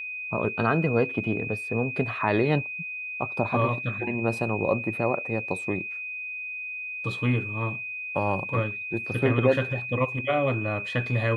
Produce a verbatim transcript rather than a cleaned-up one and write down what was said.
هقول انا عندي هوايات كتير، بس ممكن حاليا اكتر حاجه اه اكتر حاجة. شغلاني مثلا وبقضي فيها وقت هي التصوير. تصوير اه. اه. كويس. التصوير بتعمله بجد. بشكل احترافي بقى ولا بشكل هاوي؟